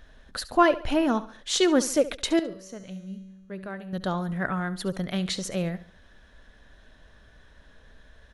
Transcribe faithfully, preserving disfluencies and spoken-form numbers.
Quite pale. She was sick too, said Amy, regarding the doll in her arms with an anxious air.